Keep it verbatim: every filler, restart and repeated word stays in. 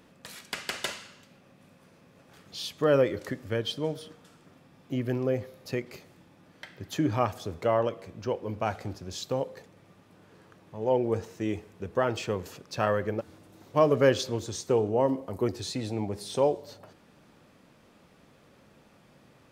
Spread out your cooked vegetables evenly. Take the two halves of garlic, drop them back into the stock, along with the, the branch of tarragon. While the vegetables are still warm, I'm going to season them with salt.